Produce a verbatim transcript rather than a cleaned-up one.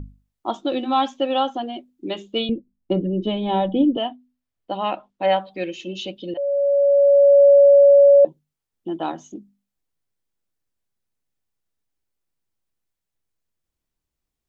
Aslında üniversite biraz hani mesleğin edineceğin yer değil de daha hayat görüşünü şekilde ne dersin?